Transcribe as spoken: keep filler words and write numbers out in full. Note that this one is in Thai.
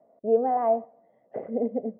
ยิ้มอะไร